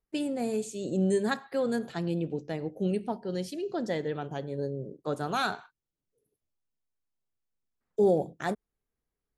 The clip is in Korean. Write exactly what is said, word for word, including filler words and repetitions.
서비넷이 있는 학교는 당연히 못 다니고 공립학교는 시민권자애들만 다니는 거잖아. 어,